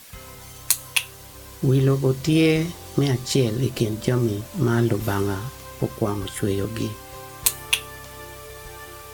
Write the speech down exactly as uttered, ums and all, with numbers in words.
Wilo tie me achiel e kind jami ma lubanga okwamo chweyogi.